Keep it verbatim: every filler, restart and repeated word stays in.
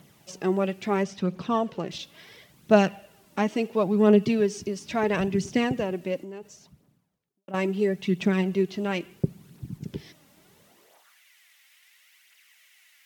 and what it tries to accomplish. But I think what we want to do is, is try to understand that a bit, and that's what I'm here to try and do tonight.